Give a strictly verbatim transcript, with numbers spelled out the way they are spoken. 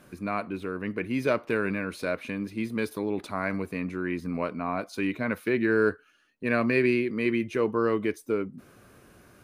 is not deserving, but he's up there in interceptions. He's missed a little time with injuries and whatnot. So you kind of figure, you know, maybe maybe Joe Burrow gets the